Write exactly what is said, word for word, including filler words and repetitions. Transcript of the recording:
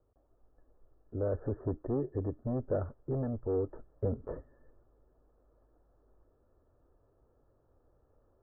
La société est détenue par Inimport Incorporated